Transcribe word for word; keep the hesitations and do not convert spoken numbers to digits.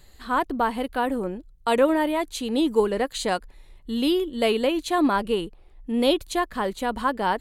हात बाहेर काढून अडवणाऱ्या चिनी गोलरक्षक ली लैलैच्या मागे नेटच्या खालच्या भागात